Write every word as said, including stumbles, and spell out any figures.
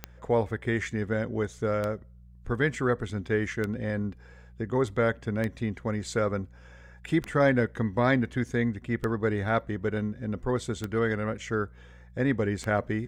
qualification event with uh, provincial representation, and it goes back to nineteen twenty-seven. Keep trying to combine the two things to keep everybody happy, but in, in the process of doing it, I'm not sure anybody's happy.